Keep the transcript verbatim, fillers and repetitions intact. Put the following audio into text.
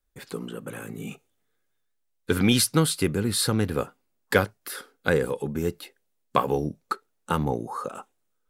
v tom zabrání. V místnosti byli sami dva. Kat a jeho oběť, pavouk a moucha.